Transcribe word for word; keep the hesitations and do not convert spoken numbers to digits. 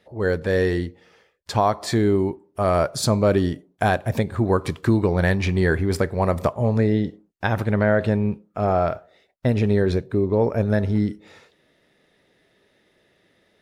where they talked to uh, somebody at, I think, who worked at Google, an engineer. He was like one of the only African-American uh, engineers at Google. And then he